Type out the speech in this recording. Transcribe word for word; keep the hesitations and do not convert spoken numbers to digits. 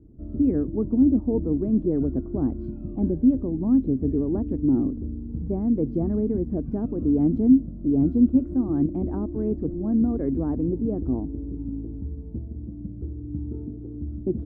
Here, we're going to hold the ring gear with a clutch, and the vehicle launches into electric mode. Then the generator is hooked up with the engine, the engine kicks on and operates with one motor driving the vehicle.